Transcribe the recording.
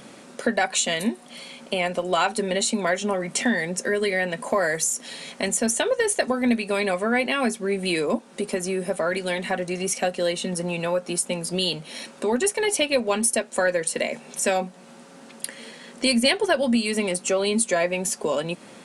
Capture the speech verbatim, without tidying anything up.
production and the law of diminishing marginal returns earlier in the course. And so some of this that we're going to be going over right now is review, because you have already learned how to do these calculations and you know what these things mean. But we're just going to take it one step farther today. So the example that we'll be using is Jolene's driving school. And you